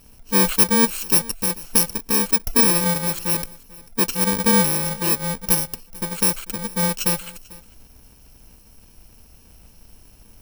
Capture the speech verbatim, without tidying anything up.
He should not step that said that there was a pole in his head, which had not been there he went back, exhausted in the chest.